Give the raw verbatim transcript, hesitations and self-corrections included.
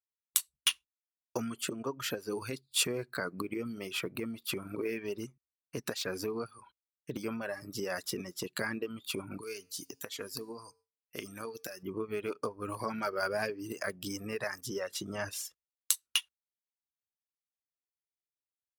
Omucungwa gushazireho ekicweka guri omu maisho g'emicungwa ebiri etashazirweho eri omu rangi ya kinekye kandi emicungwa egi etashazirweho eine obutaagi bubiri oburiho amababi abiri agiine erangi ya kinyaatsi.